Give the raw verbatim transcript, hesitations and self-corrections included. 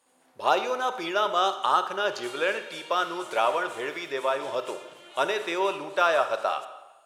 ભાઈઓના પીણામાં આંખના જીવલેણ ટીપાંનું દ્રાવણ ભેળવી દેવાયું હતું અને તેઓ લૂંટાયા હતા.